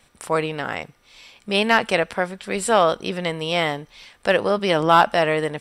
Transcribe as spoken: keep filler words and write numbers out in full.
forty-nine. May not get a perfect result even in the end, but it will be a lot better than if